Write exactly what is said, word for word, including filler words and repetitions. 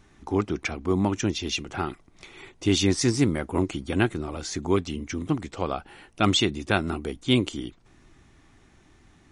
gordu chakbu makchon cheshibtang. 대신 신신 매그론기 연하게 나라 시고딘 중동기 토라 담시에 디다 남배 긴기